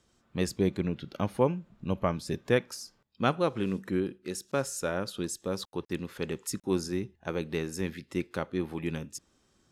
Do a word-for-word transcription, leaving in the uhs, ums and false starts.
J'espère que nous tous en forme, non pas ce texte. Je rappelle nous que espace ça, c'est espace côté nous fait des petits causés avec des invités qui évoluent dans